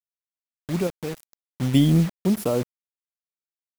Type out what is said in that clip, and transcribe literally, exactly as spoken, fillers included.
Budapest, Wien und Salzburg.